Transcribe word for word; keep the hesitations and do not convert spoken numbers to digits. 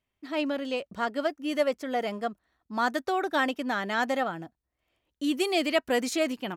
ഒപ്പൺഹൈമറിലെ ഭഗവദ്ഗീത വെച്ചുള്ള രംഗം മതത്തോട് കാണിക്കുന്ന അനാദരവാണ്. ഇതിനെതിരെ പ്രതിഷേധിക്കണം.